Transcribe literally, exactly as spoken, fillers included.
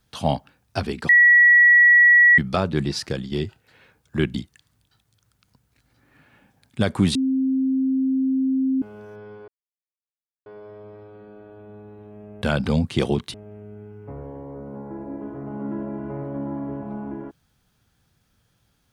entrant avec grand du bas de l'escalier, le dit. La cousine dindon qui rôtit.